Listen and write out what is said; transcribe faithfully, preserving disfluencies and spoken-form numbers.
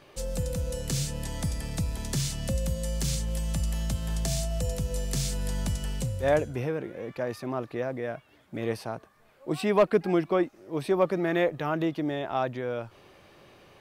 Bad behaviour का इस्तेमाल किया गया मेरे साथ। उसी वक्त मुझको उसी वक्त मैंने ठान ली कि मैं आज